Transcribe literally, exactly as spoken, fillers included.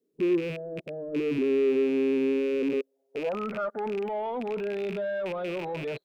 فيها خالدون يمحق الله الربا ويربي